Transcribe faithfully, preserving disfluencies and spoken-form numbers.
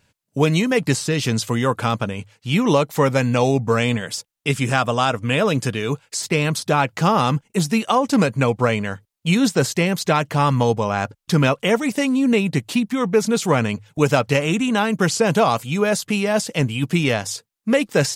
When you make decisions for your company, you look for the no-brainers. If you have a lot of mailing to do, Stamps dot com is the ultimate no-brainer. Use the Stamps dot com mobile app to mail everything you need to keep your business running with up to eighty-nine percent off U S P S and U P S. Make the